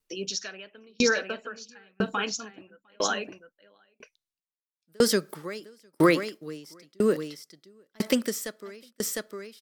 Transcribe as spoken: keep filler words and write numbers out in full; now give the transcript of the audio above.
You just got to get them to hear it the first time, to find something that they like. Those are great, great ways to do it. I think the separation, the separation.